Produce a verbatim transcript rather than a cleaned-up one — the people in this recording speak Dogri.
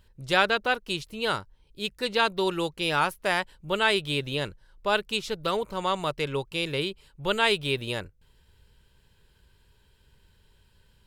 जैदातर किश्तियां इक जां दो लोकें आस्तै बनाई गेदियां न, पर किश द'ऊं थमां मते लोकें लेई बनाई गेदियां न।